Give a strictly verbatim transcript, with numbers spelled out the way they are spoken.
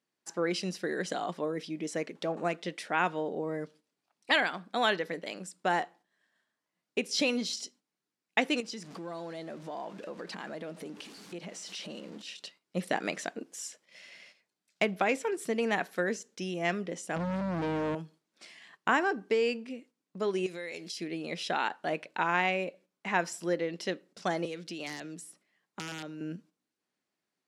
aspirations for yourself, or if you just like don't like to travel, or I don't know, a lot of different things. But it's changed. I think it's just grown and evolved over time. I don't think it has changed, if that makes sense. Advice on sending that first D M to someone new. I'm a big believer in shooting your shot. Like, I have slid into plenty of D Ms. Um,